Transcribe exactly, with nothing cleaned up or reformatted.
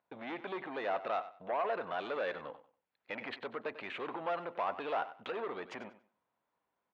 വീട്ടിലേക്കുള്ള യാത്ര വളരെ നല്ലതായിരുന്നു. എനിക്കിഷ്ടപ്പെട്ട കിഷോർ കുമാറിന്റെ പാട്ടുകളാ ഡ്രൈവർ വെച്ചിരുന്നു.